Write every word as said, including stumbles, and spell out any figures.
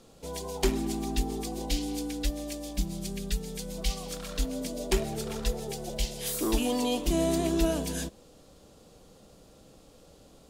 Unique